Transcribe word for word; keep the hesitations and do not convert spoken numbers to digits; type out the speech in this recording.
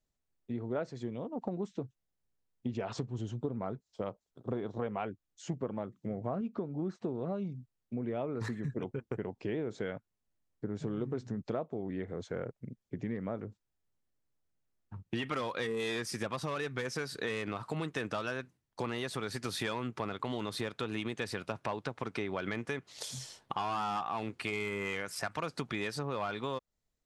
Y dijo, gracias. Yo, no, no, con gusto. Y ya se puso súper mal, o sea, re, re mal, súper mal. Como, ay, con gusto, ay, ¿cómo le hablas? Y yo, pero, pero ¿qué? O sea, pero solo le presté un trapo, vieja, o sea, ¿qué tiene de malo? Oye, pero eh, si te ha pasado varias veces, eh, ¿no has como intentado hablar con ella sobre la situación, poner como unos ciertos límites, ciertas pautas? Porque igualmente, ah, aunque sea por estupideces o algo,